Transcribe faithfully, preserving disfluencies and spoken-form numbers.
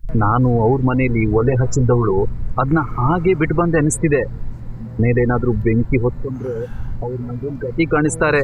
ನಾನು ಅವ್ರ ಮನೇಲಿ ಒಲೆ ಹಚ್ಚಿದ್ದವಳು ಅದನ್ನ ಹಾಗೆ ಬಿಟ್ಟು ಬಂದೆ ಅನಿಸ್ತಿದೆ. ಮನೇಲೇನಾದ್ರೂ ಬೆಂಕಿ ಹೊತ್ಕೊಂಡ್ರೆ ಅವ್ರು ನಂಗೆ ಗತಿ ಕಾಣಿಸ್ತಾರೆ.